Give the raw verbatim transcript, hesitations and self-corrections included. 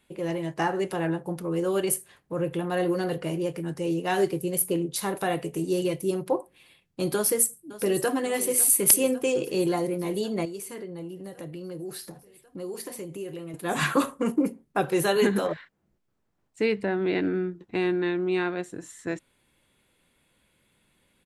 quedar en la tarde para hablar con proveedores o reclamar alguna mercadería que no te ha llegado y que tienes que luchar para que te llegue a tiempo. Entonces, pero de todas maneras es- se siente eh, la adrenalina y esa adrenalina también me gusta. Me gusta sentirla en el trabajo, a pesar de todo. Sí, también en el mío a veces